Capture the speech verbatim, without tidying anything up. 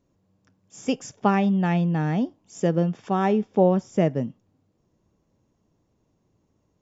six five nine nine seven five four seven